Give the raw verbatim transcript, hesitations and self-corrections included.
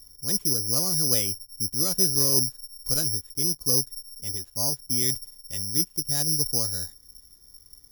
When she was well on her way, he threw off his robes, put on his skin cloak and his false beard, and reached the cabin before her.